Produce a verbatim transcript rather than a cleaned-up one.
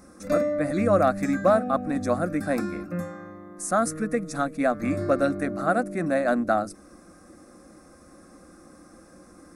पर पहली और आखिरी बार अपने जौहर दिखाएंगे। सांस्कृतिक झांकियां भी बदलते भारत के नए अंदाज।